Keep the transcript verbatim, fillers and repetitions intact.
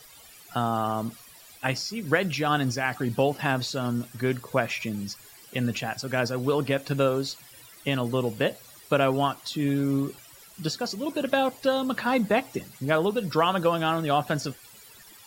Um, I see Red John and Zachary both have some good questions in the chat. So, guys, I will get to those in a little bit, but I want to discuss a little bit about uh, Mekhi Becton. We got a little bit of drama going on on the offensive